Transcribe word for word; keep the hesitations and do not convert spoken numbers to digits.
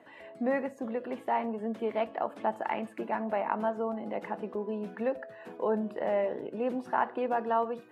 Mögest du glücklich sein, wir sind direkt auf Platz eins gegangen bei Amazon in der Kategorie Glück und äh, Lebensratgeber, glaube ich.